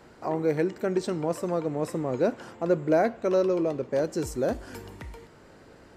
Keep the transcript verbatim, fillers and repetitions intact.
அவங்க health condition மோசமாக மோசமாக அந்த பிளாக் கலரில் உள்ள அந்த பேச்சஸில்